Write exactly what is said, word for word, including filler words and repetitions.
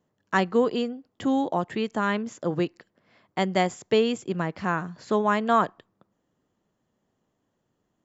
I go in two or three times a week, and there's space in my car, so why not?